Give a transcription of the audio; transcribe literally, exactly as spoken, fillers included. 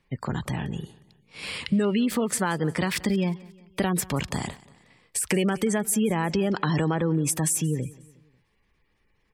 nekonatelný. Nový Volkswagen Crafter je transportér s klimatizací, rádiem a hromadou místa síly.